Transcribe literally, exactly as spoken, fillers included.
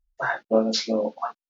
I fell asleep.